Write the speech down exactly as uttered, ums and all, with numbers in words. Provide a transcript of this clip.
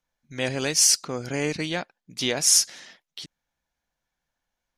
Meireles Correia Dias, qui